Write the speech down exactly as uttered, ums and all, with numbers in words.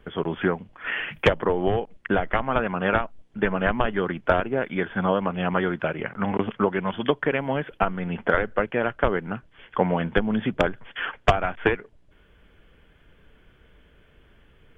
resolución que aprobó la Cámara de manera de manera mayoritaria y el Senado de manera mayoritaria. Lo que nosotros queremos es administrar el Parque de las Cavernas como ente municipal para hacer